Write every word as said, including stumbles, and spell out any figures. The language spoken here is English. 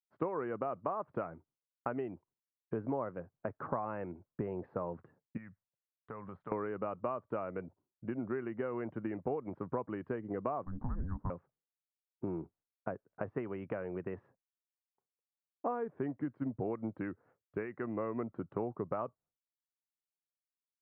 story about bath time. I mean, it was more of a, a crime being solved. You told a story about bath time and didn't really go into the importance of properly taking a bath and cleaning yourself. Hmm. I, I see where you're going with this. I think it's important to take a moment to talk about